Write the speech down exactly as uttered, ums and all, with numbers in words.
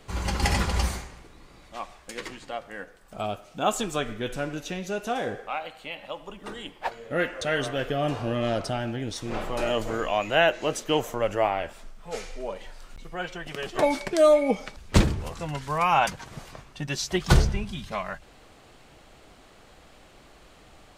Oh, I guess we stop here. Uh, now seems like a good time to change that tire. I can't help but agree. All right, tires back on. We're running out of time. We're gonna swing the front over on that. Let's go for a drive. Oh boy. Surprise turkey base. Oh no! Welcome abroad to the sticky stinky car.